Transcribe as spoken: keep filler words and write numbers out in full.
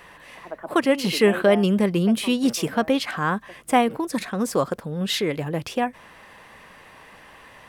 或者只是和您的邻居一起喝杯茶，在工作场所和同事聊聊天儿。